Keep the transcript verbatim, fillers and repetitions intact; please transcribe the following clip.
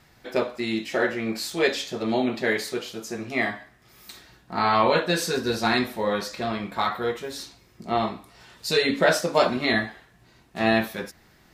Hooked up the charging switch to the momentary switch that's in here. Uh, what this is designed for is killing cockroaches. Um, so you press the button here, and if it's